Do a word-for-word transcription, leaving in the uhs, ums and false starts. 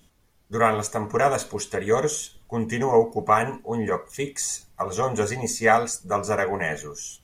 Durant les temporades posteriors continua ocupant un lloc fix als onzes inicials dels aragonesos.